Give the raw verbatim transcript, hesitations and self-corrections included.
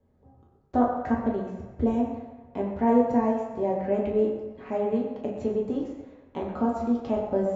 Top companies plan and prioritize their graduate hiring activities and costly campus